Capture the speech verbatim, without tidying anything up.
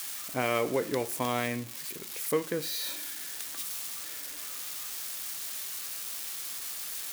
uh, what you'll find, get it to focus.